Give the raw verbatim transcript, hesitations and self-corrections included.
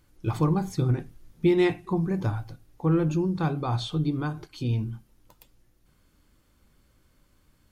La formazione viene completata con l'aggiunta al basso di Matt Kean.